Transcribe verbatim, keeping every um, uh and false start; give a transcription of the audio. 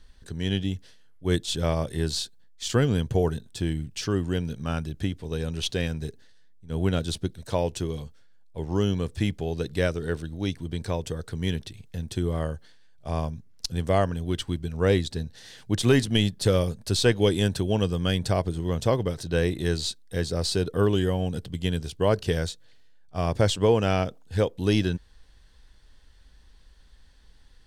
community, which uh, is extremely important to true remnant-minded people. They understand that, you know, we're not just been called to a, a room of people that gather every week. We've been called to our community and to our um, the environment in which we've been raised in, which leads me to to segue into one of the main topics we're going to talk about today is, as I said earlier on at the beginning of this broadcast, uh, Pastor Bo and I helped lead an